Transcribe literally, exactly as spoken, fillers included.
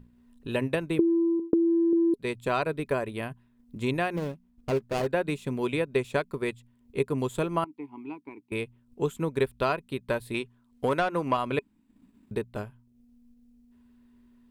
London ਦੀ ਦੇ ਚਾਰ ਅਧਿਕਾਰੀਆਂ, ਜਿਨ੍ਹਾਂ ਨੇ ਅਲ-ਕਾਇਦਾ ਦੀ ਸ਼ਮੂਲੀਅਤ ਦੇ ਸ਼ੱਕ ਵਿੱਚ ਇੱਕ ਮੁਸਲਮਾਨ 'ਤੇ ਹਮਲਾ ਕਰਕੇ ਉਸ ਨੂੰ ਗ੍ਰਿਫਤਾਰ ਕੀਤਾ ਸੀ, ਉਨ੍ਹਾਂ ਨੂੰ ਮਾਮਲੇ ਦਿੱਤਾ।